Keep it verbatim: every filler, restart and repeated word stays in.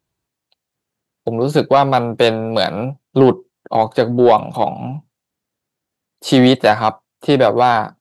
ผมรู้สึกว่ามันเป็นเหมือนหลุดออกจากบ่วงของชีวิตอะครับ ที่แบบว่า